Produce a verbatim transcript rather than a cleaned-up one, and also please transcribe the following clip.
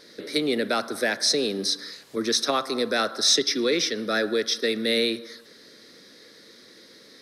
Opinion about the vaccines. We're just talking about the situation by which they may